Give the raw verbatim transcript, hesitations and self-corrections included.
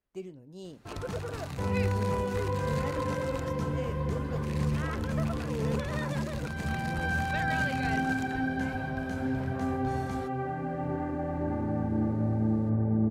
ってるのに、